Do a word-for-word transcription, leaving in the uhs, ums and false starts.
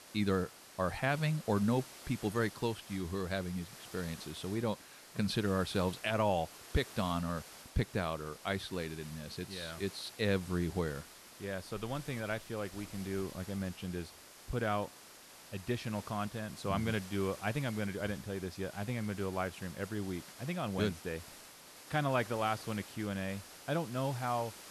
either are having or know people very close to you who are having these experiences. So we don't consider ourselves at all picked on or picked out or isolated in this. It's yeah. it's everywhere. Yeah, so the one thing that I feel like we can do, like I mentioned, is put out additional content. So mm-hmm. I'm going to do, a, I think I'm going to do, I didn't tell you this yet, I think I'm going to do a live stream every week. I think on Wednesday. Kind of like the last one, a Q and A. I don't know how